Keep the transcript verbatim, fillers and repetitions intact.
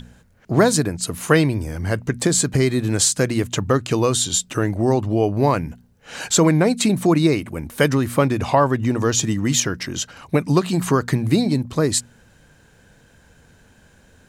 Residents of Framingham had participated in a study of tuberculosis during World War One. So in nineteen forty-eight, when federally funded Harvard University researchers went looking for a convenient place